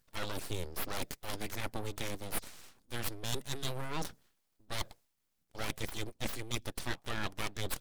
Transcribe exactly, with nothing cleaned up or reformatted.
other themes. Like, uh, the example we gave is, there's men in the world, but, like, if you if you meet the top dog, that dude's